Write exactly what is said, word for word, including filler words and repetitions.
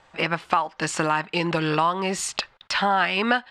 ever felt this alive in the longest time.